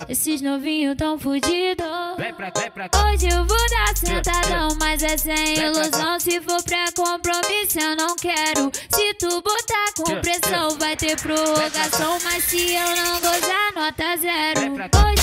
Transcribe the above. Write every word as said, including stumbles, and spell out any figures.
Esses novinhos tão fudidos. Hoje eu vou dar sentadão, mas é sem ilusão. Se for pra compromisso eu não quero. Se tu botar com pressão vai ter prorrogação, mas se eu não gozar nota zero. Hoje